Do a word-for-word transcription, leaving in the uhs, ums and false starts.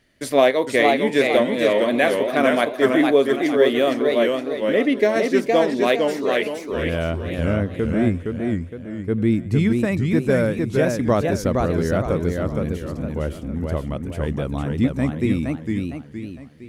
It's like, okay, like, you just okay, don't you know, and that's what kind of my theory was with Trae Young. Like, maybe guys just don't like Trae. Yeah, yeah, could be, could be, could be. Do you think that Jesse brought this up earlier? I thought this was an interesting question. We were talking about the trade deadline. Do you think the